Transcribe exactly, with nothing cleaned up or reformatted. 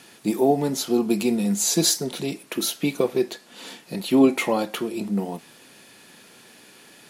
The omens will begin insistently to speak of it, and you will try to ignore it.